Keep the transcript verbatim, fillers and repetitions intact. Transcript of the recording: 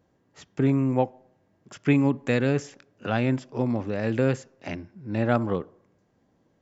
Spring Walk Springwood Terrace Lions Home of The Elders and Neram Road